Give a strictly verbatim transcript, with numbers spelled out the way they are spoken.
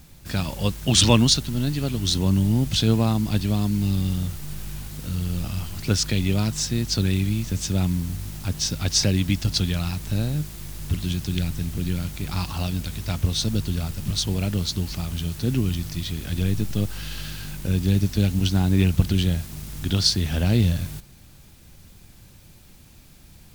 U zvonu se to jmenuje, divadlo u zvonu. Přeju vám, ať vám uh, tleskají diváci co nejvíc, ať se vám, ať, ať se líbí to, co děláte, protože to děláte pro diváky a hlavně taky tá pro sebe, to děláte pro svou radost, doufám, že to je důležité, že a dělejte to, dělejte to jak možná neděl, protože kdo si hraje,